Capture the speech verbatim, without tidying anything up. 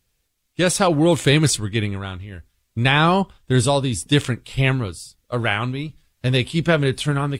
Guess how world famous we're getting around here. Now there's all these different cameras around me, and they keep having to turn on the